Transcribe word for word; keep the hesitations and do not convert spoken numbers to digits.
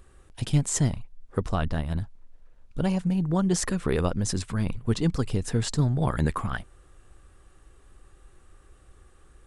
"I can't say," replied Diana, "but I have made one discovery about Missus Vrain which implicates her still more in the crime."